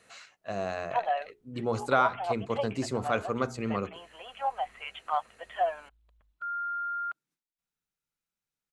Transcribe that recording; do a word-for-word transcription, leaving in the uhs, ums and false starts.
eh, dimostra che è importantissimo fare formazione in modo